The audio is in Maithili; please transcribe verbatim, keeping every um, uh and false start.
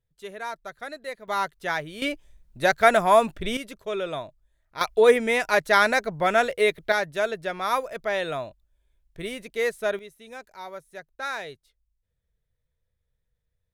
चेहरा तखन देखबाक चाही जखन हम फ्रिज खोललहुँ आ ओहिमे अचानक बनल एकटा जलजमाव पयलहुँ। फ्रिजकेँ सर्विसिंगक आवश्यकता अछि।